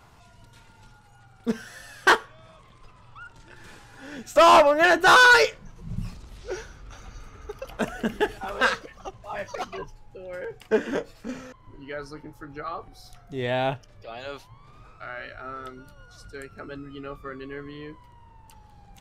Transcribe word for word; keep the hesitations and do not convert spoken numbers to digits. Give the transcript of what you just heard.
Stop! I'm gonna die! You guys looking for jobs? Yeah. Kind of. Alright, um, just to come in, you know, for an interview.